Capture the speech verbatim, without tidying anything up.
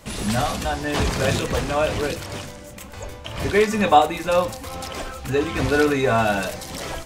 No, not nearly special, but you know what? We're... The greatest thing about these though is that you can literally uh,